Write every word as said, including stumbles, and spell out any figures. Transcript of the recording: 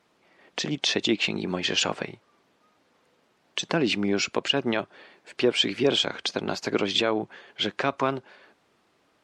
czyli trzeciej Księgi Mojżeszowej. Czytaliśmy już poprzednio w pierwszych wierszach czternastego rozdziału, że kapłan